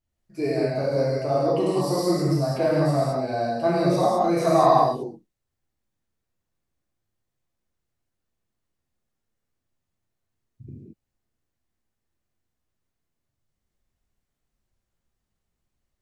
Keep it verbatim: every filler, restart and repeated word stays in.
ت- يعني انت انت انت برضه اتخصصت من سنة كام مثلا؟ آه، تانية صح؟ تاني سنة على طول.